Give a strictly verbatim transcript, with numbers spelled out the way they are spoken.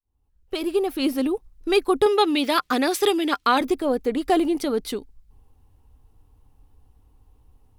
పెరిగిన ఫీజులు మీ కుటుంబం మీద అనవసరమైన ఆర్థిక ఒత్తిడి కలిగించవచ్చు.